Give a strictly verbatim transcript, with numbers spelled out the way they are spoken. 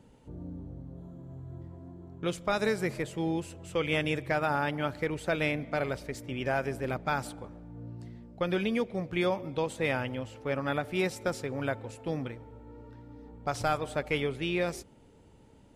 Los padres de Jesús solían ir cada año a Jerusalén para las festividades de la Pascua. Cuando el niño cumplió doce años, fueron a la fiesta según la costumbre. Pasados aquellos días,